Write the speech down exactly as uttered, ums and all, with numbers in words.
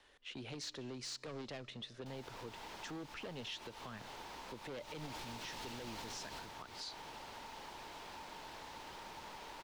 She hastily scurried out into the neighbourhood to replenish the fire, for fear anything should delay the sacrifice.